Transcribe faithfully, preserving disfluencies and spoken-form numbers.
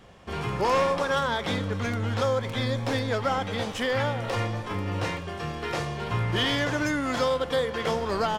Oh, when I get the blues, Lord, get me a rocking chair. If the blues overtake me, gonna rock.